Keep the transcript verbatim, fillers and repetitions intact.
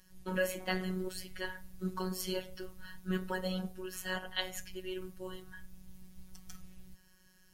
Un recital de música, un concierto, me puede impulsar a escribir un poema.